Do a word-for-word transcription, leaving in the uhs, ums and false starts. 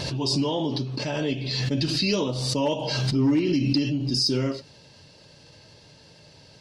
It was normal to panic and to feel a thought we really didn't deserve.